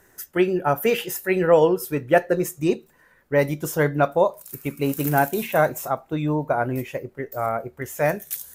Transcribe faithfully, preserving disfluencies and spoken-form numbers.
spring uh, fish spring rolls with Vietnamese dip. Ready to serve na po. I-plating natin siya. It's up to you kaano yung siya i-present.